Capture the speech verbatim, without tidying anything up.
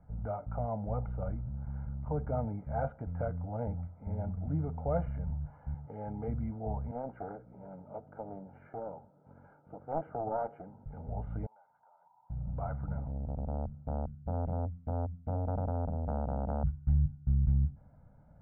dot com website, click on the Ask a Tech link, and leave a question, and maybe we'll answer it in an upcoming show. So thanks for watching, and we'll see you next time. Bye for now.